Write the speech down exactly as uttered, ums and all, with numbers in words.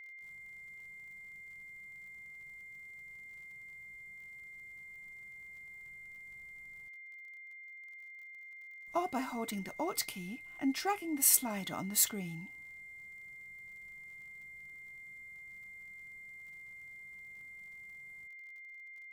Or by holding the Alt key and dragging the slider on the screen.